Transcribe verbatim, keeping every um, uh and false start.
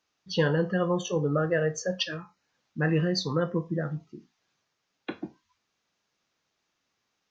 soutient l'intervention de Margaret Thatcher malgré son impopularité.